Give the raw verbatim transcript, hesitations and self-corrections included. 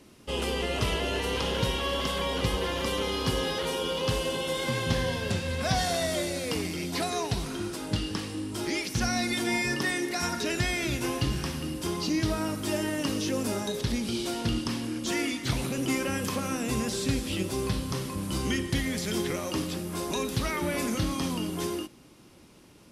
Mit Pilsenkraut und Frauenhut.